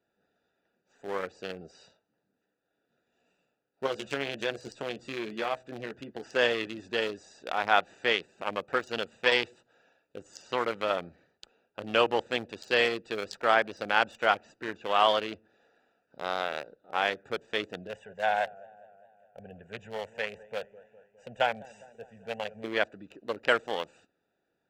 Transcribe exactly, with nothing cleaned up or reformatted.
for our sins. Well, as we're turning to Genesis twenty-two, you often hear people say these days, I have faith. I'm a person of faith. It's sort of a, a noble thing to say, to ascribe to some abstract spirituality. Uh, I put faith in this or that. I'm an individual of faith, but sometimes, if you've been like me, we have to be a little careful of